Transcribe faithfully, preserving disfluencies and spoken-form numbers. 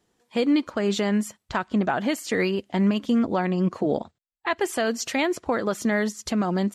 Hidden Equations, talking about history and making learning cool. Episodes transport listeners to moments